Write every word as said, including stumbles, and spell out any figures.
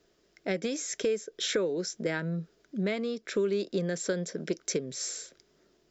As this case shows, there are many truly innocent victims.